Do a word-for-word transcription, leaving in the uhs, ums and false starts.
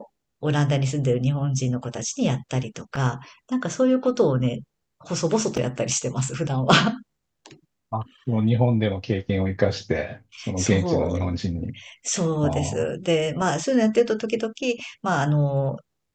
オランダに住んでる日本人の子たちにやったりとか、なんかそういうことをね、細々とやったりしてます、普段は。あ、もう日本での経験を生かして、その現地の日そう、本人に。そうであす。で、まあ、そういうのやってると時々、まあ、あの、